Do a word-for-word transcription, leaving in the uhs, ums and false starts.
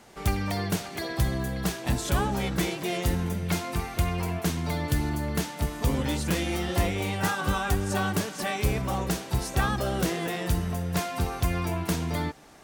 And so we begin. Foolishly laying our hearts on the table, stumbling in.